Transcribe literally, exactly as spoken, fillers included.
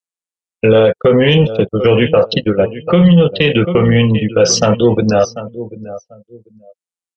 La commune fait aujourd'hui partie de la communauté de communes du bassin d'Aubenas.